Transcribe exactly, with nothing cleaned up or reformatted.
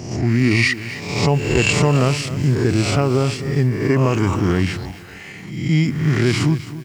son personas interesadas en temas de judaísmo y resulta